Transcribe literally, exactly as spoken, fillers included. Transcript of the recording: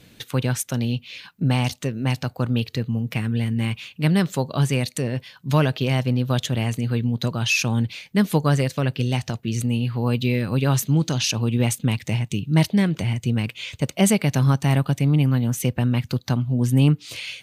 fogyasztani, mert, mert akkor még több munkám lenne. Engem nem fog azért valaki elvinni vacsorázni, hogy mutogasson. Nem fog azért valaki letapizni, hogy, hogy azt mutassa, hogy ő ezt megteheti, mert nem teheti meg. Tehát ezeket a határokat én mindig nagyon szépen meg tudtam húzni,